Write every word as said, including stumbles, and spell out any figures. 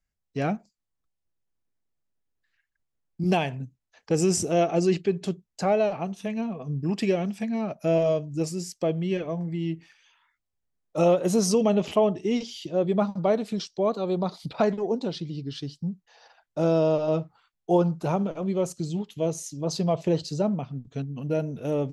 Ja? Nein. Das ist, äh, also ich bin totaler Anfänger, ein blutiger Anfänger. Äh, das ist bei mir irgendwie, äh, es ist so, meine Frau und ich, äh, wir machen beide viel Sport, aber wir machen beide unterschiedliche Geschichten. Äh, und haben irgendwie was gesucht, was, was wir mal vielleicht zusammen machen könnten. Und dann äh,